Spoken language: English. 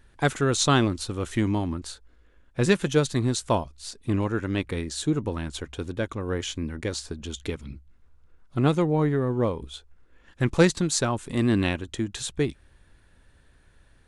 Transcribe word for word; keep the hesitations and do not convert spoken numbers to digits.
After a silence of a few moments, as if adjusting his thoughts in order to make a suitable answer to the declaration their guest had just given, another warrior arose and placed himself in an attitude to speak.